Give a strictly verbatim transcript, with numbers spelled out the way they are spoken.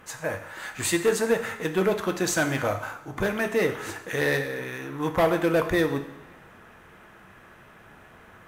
Je suis désolé. Et de l'autre côté, Samira, vous permettez, euh, vous parlez de la paix, vous